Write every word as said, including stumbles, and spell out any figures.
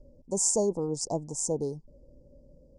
the savers of the city.